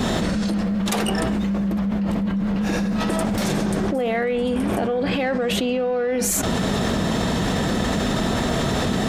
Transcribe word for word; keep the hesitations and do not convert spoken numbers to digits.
Larry, that old hairbrush of yours.